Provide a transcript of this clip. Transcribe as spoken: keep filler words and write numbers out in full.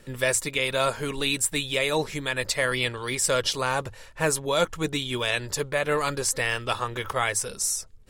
investigator who leads the Yale Humanitarian Research Lab has worked with the U N to better understand the hunger crisis.